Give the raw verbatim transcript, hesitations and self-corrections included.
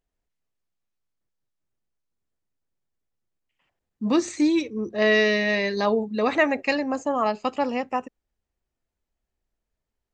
بصي، آه لو لو احنا بنتكلم مثلا على الفترة اللي هي بتاعت